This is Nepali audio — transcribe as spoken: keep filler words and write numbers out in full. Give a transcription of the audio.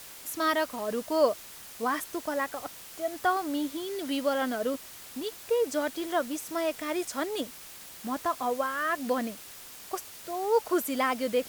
स्मारकहरूको वास्तुकलाका अत्यन्त मिहिन विवरणहरू निकै जटिल र विस्मयकारी छन् नि। म त अवाक बनेँ। कस्तो खुसी लाग्यो देख्दा!